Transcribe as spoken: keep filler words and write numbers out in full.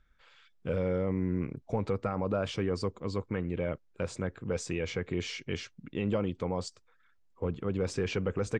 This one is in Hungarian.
kontratámadásai azok, azok mennyire lesznek veszélyesek, és, és én gyanítom azt, hogy, hogy veszélyesebbek lesznek.